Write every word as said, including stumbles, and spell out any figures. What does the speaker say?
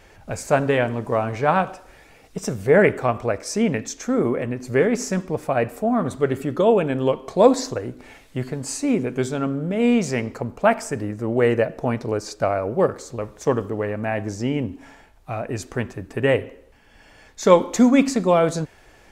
A Sunday on Le Grand Jatte, it's a very complex scene, it's true, and it's very simplified forms, but if you go in and look closely, you can see that there's an amazing complexity the way that pointillist style works, sort of the way a magazine uh, is printed today. So two weeks ago I was in